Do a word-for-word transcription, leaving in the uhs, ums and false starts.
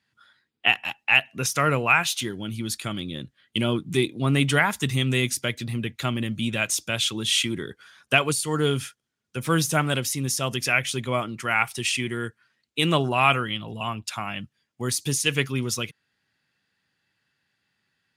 at, at the start of last year when he was coming in. You know, they when they drafted him, they expected him to come in and be that specialist shooter. That was sort of the first time that I've seen the Celtics actually go out and draft a shooter in the lottery in a long time, where specifically was like